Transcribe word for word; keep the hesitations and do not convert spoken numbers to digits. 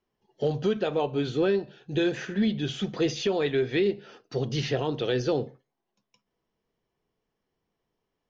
On peut avoir besoin d'un fluide sous pression élevée pour différentes raisons.